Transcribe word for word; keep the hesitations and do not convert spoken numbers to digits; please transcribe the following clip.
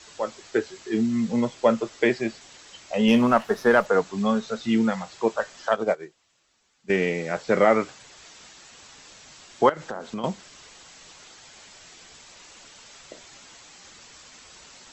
cuantos peces, un, unos cuantos peces ahí en una pecera, pero pues no es así una mascota que salga de, de a cerrar puertas, ¿no?